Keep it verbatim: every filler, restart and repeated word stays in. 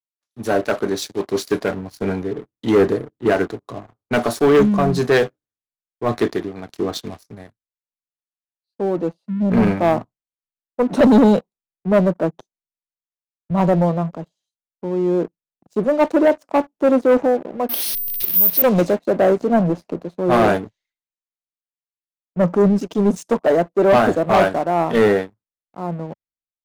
在宅で仕事してたりもするんで、家でやるとか、なんかそういう感じで分けてるような気はしますね。そうですね、うなんか、ん。ほんとに、ま、なんか、ま、でもなんか、そういう自分が取り扱ってる情報、ま、きもちろんめちゃくちゃ大事なんですけど、そういうはい。ま、軍事機密とかやってるわはけじゃないはいはい。から、ええ。あの